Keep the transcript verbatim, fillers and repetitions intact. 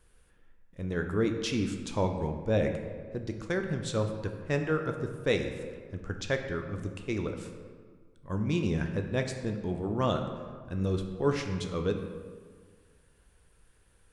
And their great chief, Togrul Beg, had declared himself defender of the faith and protector of the Caliph. Armenia had next been overrun, and those portions of it